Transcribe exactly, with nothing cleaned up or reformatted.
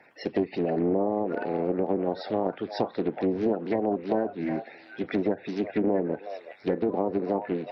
C'était finalement euh, le renoncement à toutes sortes de plaisirs, bien au-delà du, du plaisir physique lui-même. Il y a deux grands exemples